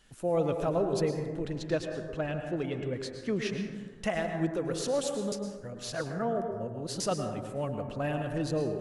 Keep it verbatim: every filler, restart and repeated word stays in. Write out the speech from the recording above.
Before the fellow was able to put his desperate plan fully into execution, Tad, with the resourcefulness of Cyrano, suddenly formed a plan of his own.